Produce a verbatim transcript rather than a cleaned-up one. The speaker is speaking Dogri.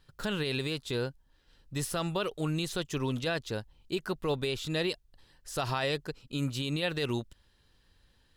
दक्खन रेलवे च दिसंबर उन्नी सौ चरुंजा च इक प्रोबेशनरी सहायक इंजीनियर दे रूप